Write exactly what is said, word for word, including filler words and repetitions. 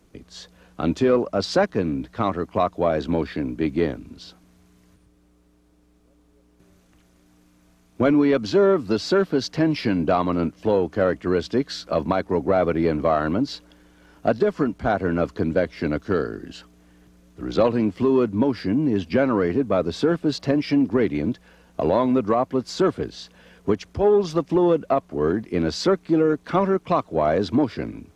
until a second counterclockwise motion begins. When we observe the surface tension dominant flow characteristics of microgravity environments, a different pattern of convection occurs. The resulting fluid motion is generated by the surface tension gradient along the droplet's surface, which pulls the fluid upward in a circular counterclockwise motion.